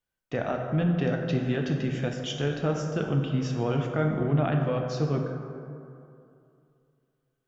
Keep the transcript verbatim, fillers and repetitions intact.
Der Admin deaktivierte die Feststelltaste und ließ Wolfgang ohne ein Wort zurück.